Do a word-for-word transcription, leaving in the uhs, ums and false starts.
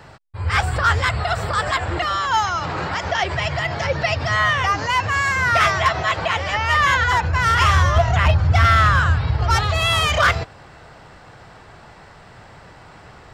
Salad, salad. Adoy bacon, adoy bacon. Dalema. Dalema, dalema. Dalema. Raita. Patir.